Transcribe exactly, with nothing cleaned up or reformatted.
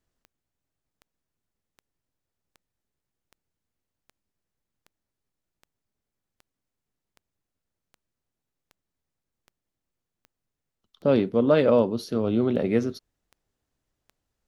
طيب والله اه بصي، هو يوم الاجازه